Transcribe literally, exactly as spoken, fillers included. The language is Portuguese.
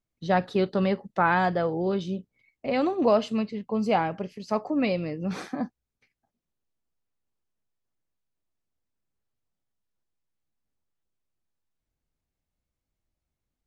já que eu tô meio ocupada hoje. Eu não gosto muito de cozinhar, eu prefiro só comer mesmo.